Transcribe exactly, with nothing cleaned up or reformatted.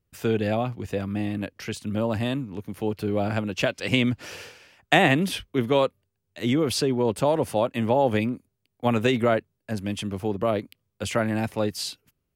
third hour with our man Tristan Merlehan. Looking forward to uh, having a chat to him. And we've got a U F C world title fight involving one of the great, as mentioned before the break, Australian athletes